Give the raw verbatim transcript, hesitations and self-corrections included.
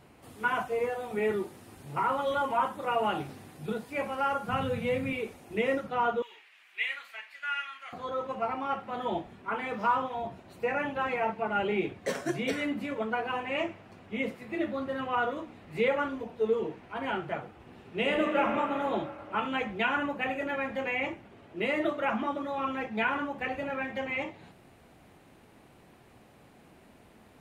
నా శరీరం వేరు. భావంలో మార్పు రావాలి. దృశ్య పదార్థాలు ఏవి నేను కాదు, నేను సచ్చిదానంద స్వరూప పరమాత్మను అనే భావం స్థిరంగా ఏర్పడాలి. జీవించి ఉండగానే ఈ స్థితిని పొందిన వారు జీవన్ముక్తులు అని అంటారు. నేను బ్రహ్మమును అన్న జ్ఞానము కలిగిన వెంటనే నేను బ్రహ్మమును అన్న జ్ఞానము కలిగిన వెంటనే